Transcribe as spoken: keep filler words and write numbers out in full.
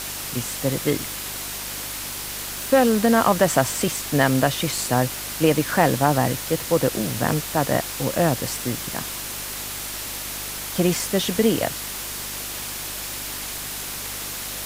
visste vi. Följderna av dessa sistnämnda kyssar blev i själva verket både oväntade och ödesdigra. Christers brev.